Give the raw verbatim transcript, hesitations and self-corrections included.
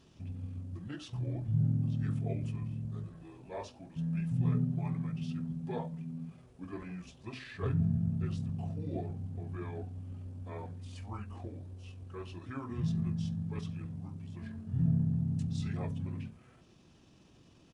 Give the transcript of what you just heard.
The next chord is F altered, and then the last chord is B flat, minor major seven, but we're going to use this shape as the core of our um, three chords. Okay, so here it is, and it's basically in root position, C half diminished.